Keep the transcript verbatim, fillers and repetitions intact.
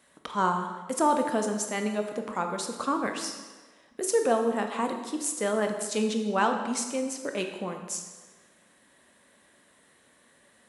Ah, it's all because I'm standing up for the progress of commerce. Mister Bell would have had to keep still at exchanging wild beast skins for acorns.